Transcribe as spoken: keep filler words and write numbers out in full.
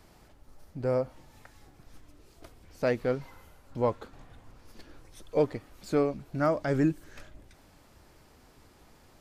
the cycle work. Okay, so now I will